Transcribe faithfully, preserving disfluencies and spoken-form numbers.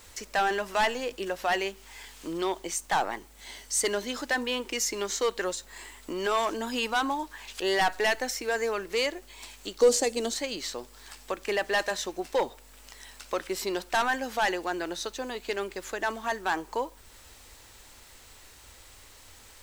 si estaban los vales y los vales no estaban. Se nos dijo también que si nosotros no nos íbamos, la plata se iba a devolver, y cosa que no se hizo, porque la plata se ocupó. Porque si no estaban los vales, cuando nosotros nos dijeron que fuéramos al banco,